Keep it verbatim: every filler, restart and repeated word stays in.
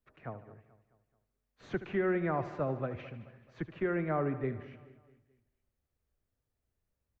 of Calvary. Securing our salvation, securing our redemption.